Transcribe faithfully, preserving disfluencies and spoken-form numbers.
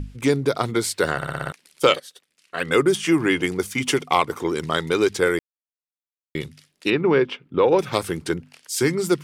begin to understand. First, I noticed you reading the featured article in my military in which Lord Huffington sings the